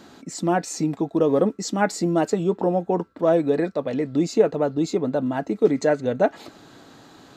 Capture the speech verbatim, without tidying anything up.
Smart Simco कुरा गरौँ। Smart सिममा चाहिँ यो प्रोमो कोड प्रयोग गरेर तपाईले दुई सय अथवा दुई सय भन्दा माथिको रिचार्ज गर्दा